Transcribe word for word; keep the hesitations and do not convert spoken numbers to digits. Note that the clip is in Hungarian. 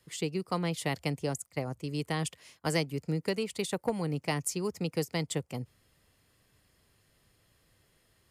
szükségük, amely serkenti a kreativitást, az együttműködést és a kommunikációt, miközben csökkent